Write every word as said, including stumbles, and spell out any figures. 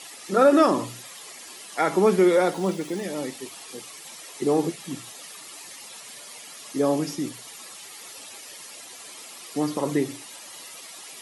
Non, non, non. Ah, comment je le, ah, comment je le connais? Ah, ok. Il est en Russie. Il est en Russie. Commence par B.